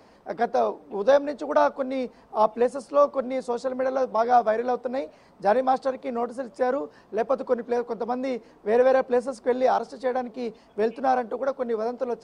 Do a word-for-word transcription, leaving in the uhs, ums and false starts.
గత ఉదయం నుంచి కూడా కొన్ని ఆ ప్లేసెస్లో కొన్ని సోషల్ మీడియాలో బాగా వైరల్ అవుతున్నాయి. జానీ మాస్టర్కి నోటీసులు ఇచ్చారు, లేకపోతే కొన్ని ప్లే కొంతమంది వేరే వేరే ప్లేసెస్కి వెళ్ళి అరెస్ట్ చేయడానికి వెళ్తున్నారంటూ కూడా కొన్ని వదంతులు